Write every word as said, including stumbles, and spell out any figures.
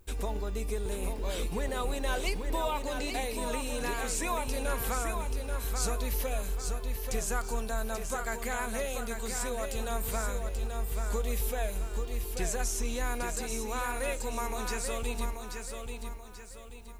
Pongo di killing Wina wina lipo wako ndi kilina Ndikuziwa tina vana Zoti fe Tizakonda na mpaka kale Ndikuziwa tina vana Kudi fe Tizasiyana ti iwale Kumalonjezo lidi